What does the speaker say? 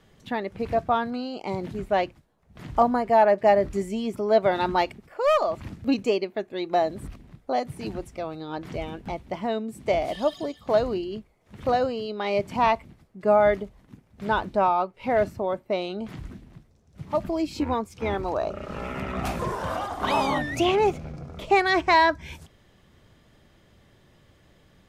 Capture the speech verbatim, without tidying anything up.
trying to pick up on me, and he's like, oh my God, I've got a diseased liver. And I'm like, cool. We dated for three months. Let's see what's going on down at the homestead. Hopefully Chloe, Chloe, my attack guard, not dog, parasaur thing. Hopefully she won't scare him away. Oh, damn it. Can I have...